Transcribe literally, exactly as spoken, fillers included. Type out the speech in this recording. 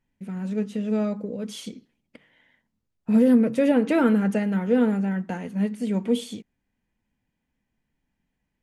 方，它是个其实是个国企，然后就想把就想就让他在那儿，就让他在那儿待着，他自己又不喜